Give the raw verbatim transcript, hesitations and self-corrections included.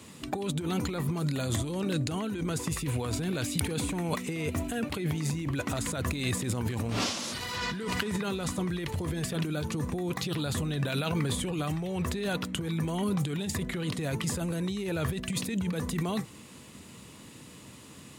cause de l'enclavement de la zone, dans le massif voisin, la situation est imprévisible à Saké et ses environs. Le président de l'Assemblée provinciale de la Chopo tire la sonnette d'alarme sur la montée actuellement de l'insécurité à Kisangani et la vétusté du bâtiment